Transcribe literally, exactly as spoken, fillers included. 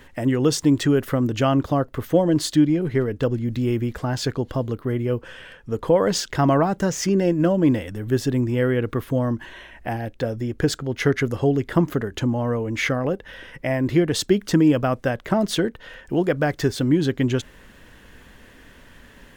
and you're listening to it from the John Clark Performance Studio here at W D A V Classical Public Radio. The chorus, Camerata Sine Nomine. They're visiting the area to perform at uh, the Episcopal Church of the Holy Comforter tomorrow in Charlotte. And here to speak to me about that concert, we'll get back to some music in just